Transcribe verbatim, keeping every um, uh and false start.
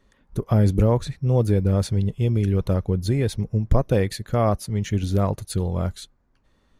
Tu aizbrauksi, nodziedāsi viņa iemīļotāko dziesmu un pateiksi, kāds viņš ir zelta cilvēks.